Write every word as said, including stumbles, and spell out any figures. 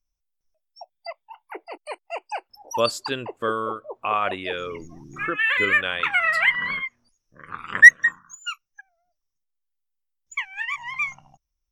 Bustin' Fur Audio Kryptonite.